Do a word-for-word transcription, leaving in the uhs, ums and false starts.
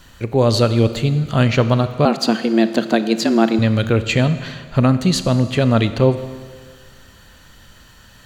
երկու հազար յոթին այն ժամանակվա Արցախի մեր թղթագիծը Մարինե Մկրտչյան Հրանտի սպանության առիթով